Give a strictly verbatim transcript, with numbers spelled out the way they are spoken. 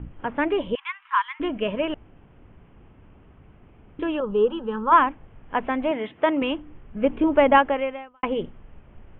असांजे हेॾनि सालनि जे गहरे जो इहो वेरी व्यवहार असांजे रिश्तनि में विथियूं पैदा करे रहियो आहे।